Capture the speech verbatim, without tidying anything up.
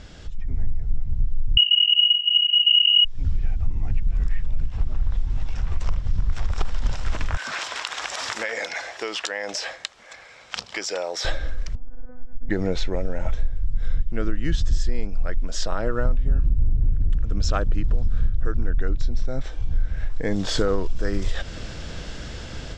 There's too many of them. I think we'd have a much better shot at them. Man, those Grands gazelles giving us a run around. You know, they're used to seeing like Maasai around here, the Maasai people herding their goats and stuff. And so they